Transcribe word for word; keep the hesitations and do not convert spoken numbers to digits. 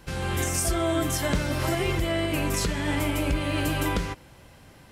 ซ่อนเธอไว้ในใจ